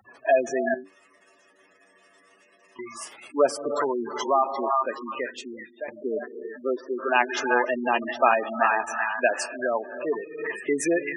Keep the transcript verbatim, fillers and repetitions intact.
as a respiratory droplet that can get you infected versus an actual N ninety-five mask that's well fitted. Is it